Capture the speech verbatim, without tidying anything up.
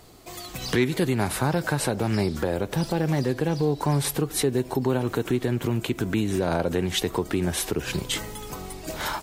Privită din afară, casa doamnei Berta pare mai degrabă o construcție de cuburi alcătuite într-un chip bizar de niște copii năstrușnici.